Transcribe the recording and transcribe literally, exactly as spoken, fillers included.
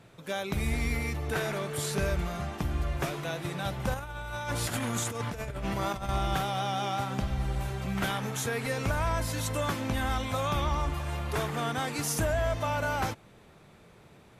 Το καλύτερο ψέμα, βάλ' τα δυνατά σου στο τέρμα. Να μου ξεγελάσεις το μυαλό, το χανάγι σε παρακαλώ.